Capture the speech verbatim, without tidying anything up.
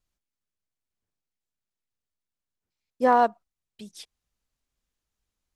Ya bir